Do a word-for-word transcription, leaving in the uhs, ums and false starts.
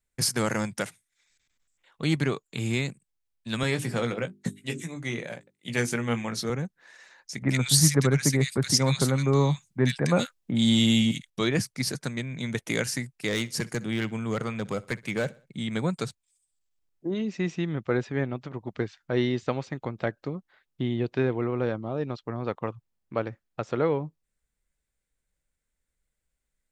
Eso te va a reventar. Oye, pero eh, no me había fijado la hora. Ya tengo que ah, ir a hacerme almuerzo ahora. Así que Que no no sé sé si si te te parece parece que que después después sigamos sigamos hablando hablando del del tema tema. y podrías quizás también investigar si que hay cerca tuyo algún lugar donde puedas practicar y me cuentas. Sí, sí, sí, me parece bien, no te preocupes. Ahí estamos en contacto y yo te devuelvo la llamada y nos ponemos de acuerdo. Vale, hasta luego.